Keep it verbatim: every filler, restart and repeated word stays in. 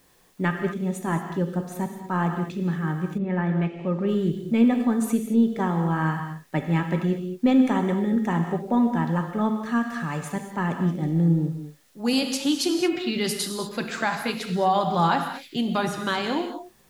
นักวิทยาศาสตร์เกี่ยวกับสัตว์ป่าอยู่ที่มหาวิทยาลัยแมคควอรีในนครซิดนีย์กล่าวว่าปัญญาประดิษฐ์แม่นการดำเนินการปกป้องการลักลอบค้าขายสัตว์ป่าอีกอันหนึ่ง We are teaching computers to look for trafficked wildlife in both male